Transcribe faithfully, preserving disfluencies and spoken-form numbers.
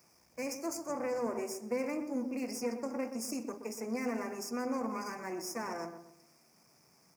Estos corredores deben cumplir ciertos requisitos que señala la misma norma analizada.